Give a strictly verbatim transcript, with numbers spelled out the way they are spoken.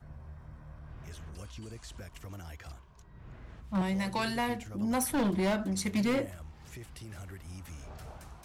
Aynen, goller nasıl oldu ya? İşte biri